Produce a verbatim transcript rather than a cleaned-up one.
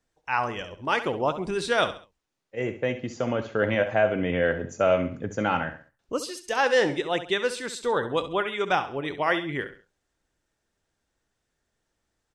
Alio. Michael, welcome to the show. Hey, thank you so much for having me here. It's um, it's an honor. Let's just dive in. Get, like, give us your story. What what are you about? What are you, why are you here?